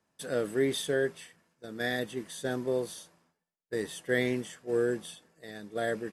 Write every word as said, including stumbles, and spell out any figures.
of research, the magic symbols, the strange words, and laboratory